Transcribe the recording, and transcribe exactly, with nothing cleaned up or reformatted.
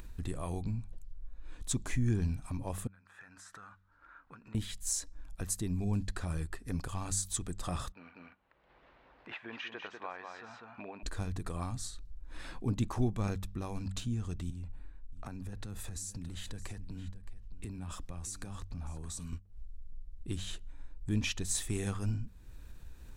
die Augen, zu kühlen am offenen Fenster und nichts als den Mondkalk im Gras zu betrachten. Ich wünschte das weiße, mondkalte Gras und die kobaltblauen Tiere, die an wetterfesten Lichterketten in Nachbars Garten hausen. Ich wünschte Sphären